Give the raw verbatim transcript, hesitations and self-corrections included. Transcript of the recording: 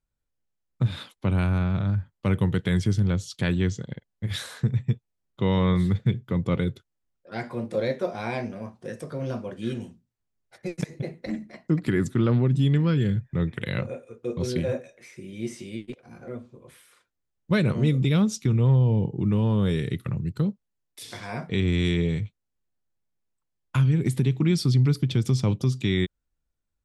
para, para competencias en las calles eh, con, con Toretto. Ah, con Toretto. Ah, no. Te toca un Lamborghini. ¿Tú crees que un Lamborghini vaya? No creo. Uh, uh, ¿O uh, sí? uh, sí, sí, claro. Uf. Bueno, mira, Un- digamos que uno, uno eh, económico. Ajá. Eh, a ver, estaría curioso. Siempre he escuchado estos autos que